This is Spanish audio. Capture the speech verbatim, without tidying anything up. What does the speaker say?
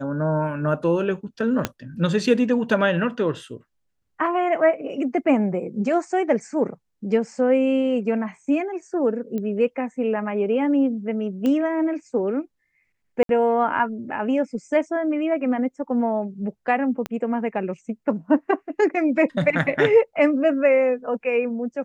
Digamos, no, no a todos les gusta el norte. No sé si a ti te gusta más el norte o el sur. A ver, eh, depende. Yo soy del sur. Yo soy, yo nací en el sur y viví casi la mayoría de mi, de mi vida en el sur, pero ha, ha habido sucesos en mi vida que me han hecho como buscar un poquito más de calorcito en vez de, en vez de, ok, mucho